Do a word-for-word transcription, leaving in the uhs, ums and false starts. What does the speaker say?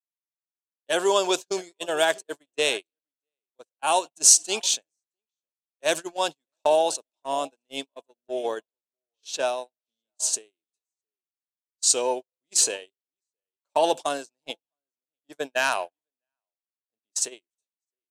Everyone with whom you interact every day, without distinction, everyone who calls upon the name of the Lord shall be saved. So we say, call upon his name, even now, and be saved.